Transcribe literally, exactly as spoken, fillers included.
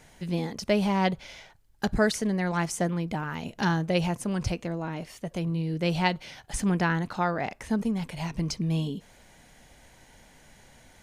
event. They had a person in their life suddenly die. Uh, they had someone take their life that they knew. They had someone die in a car wreck, something that could happen to me.